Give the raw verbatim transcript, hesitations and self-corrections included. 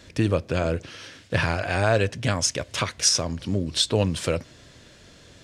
Att det här, det här är ett ganska tacksamt motstånd för att